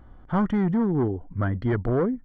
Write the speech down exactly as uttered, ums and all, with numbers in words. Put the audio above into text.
How do you do, my dear boy?